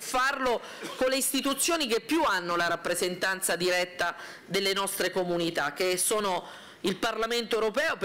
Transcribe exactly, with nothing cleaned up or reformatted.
farlo con le istituzioni che più hanno la rappresentanza diretta delle nostre comunità, che sono il Parlamento europeo